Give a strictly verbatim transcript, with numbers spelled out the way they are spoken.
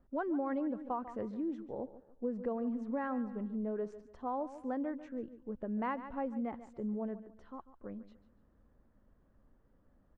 One morning the fox, as usual, was going his rounds when he noticed a tall, slender tree with a magpie's nest in one of the top branches.